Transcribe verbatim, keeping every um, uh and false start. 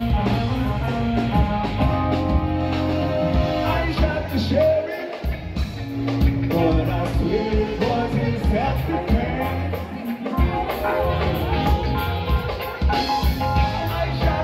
I tried to share it, but I swear it wasn't self-defense.